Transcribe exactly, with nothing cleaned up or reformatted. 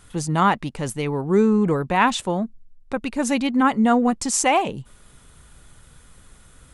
It was not because they were rude or bashful, but because I did not know what to say.